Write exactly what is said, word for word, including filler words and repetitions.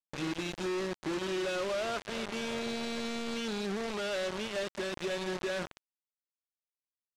فاجلدوا كل واحد منهما مئة جلدة